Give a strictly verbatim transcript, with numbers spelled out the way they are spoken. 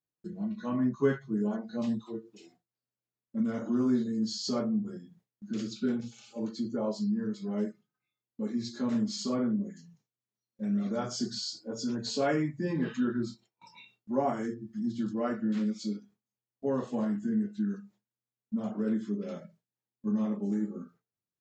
I'm coming quickly, I'm coming quickly. And that really means suddenly, because it's been over two thousand years, right? But he's coming suddenly. And uh, that's ex that's an exciting thing if you're his bride, if he's your bridegroom, and it's a horrifying thing if you're not ready for that, or not a believer.